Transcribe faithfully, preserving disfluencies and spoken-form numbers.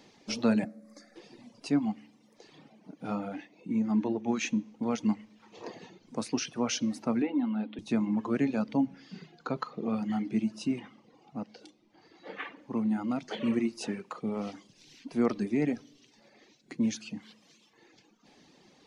ждали тему, и нам было бы очень важно послушать ваши наставления на эту тему. Мы говорили о том, как нам перейти от уровня анарт неврити к твердой вере, книжке